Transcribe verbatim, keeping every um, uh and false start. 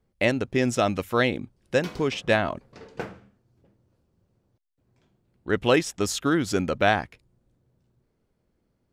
and the pins on the frame, then push down. Replace the screws in the back.